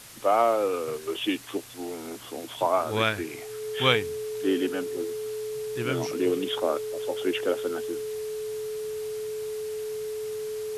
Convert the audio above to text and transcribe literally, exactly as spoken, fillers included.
pas, euh, c'est toujours, on, on fera avec ouais. les, ouais. les, les mêmes choses. Les mêmes choses. Léonie sera, sera forcée jusqu'à la fin de la saison.